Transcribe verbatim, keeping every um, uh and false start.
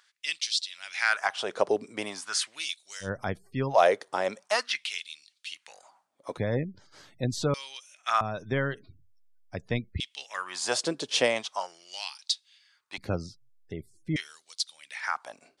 interesting. I've had actually a couple meetings this week where I feel like I am educating people. Okay. And so uh, there, I think people are resistant to change a lot because they fear what's going to happen.